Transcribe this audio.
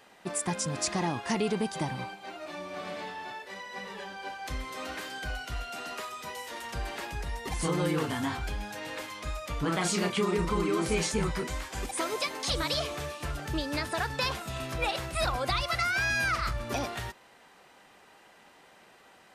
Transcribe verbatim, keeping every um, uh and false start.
いつたちの力を借りるべきだろう。そのようだな。私が協力を要請しておく。そんじゃ決まり。みんな揃ってレッツお台場だ。え